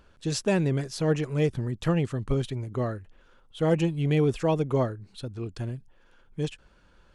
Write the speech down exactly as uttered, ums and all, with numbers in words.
Just then they met Sergeant Latham returning from posting the guard. "Sergeant, you may withdraw the guard," said the lieutenant. Mister